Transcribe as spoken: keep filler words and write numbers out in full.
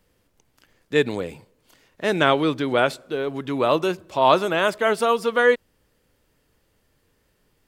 Didn't we? And now we'll do, west, uh, we'll do well to pause and ask ourselves a very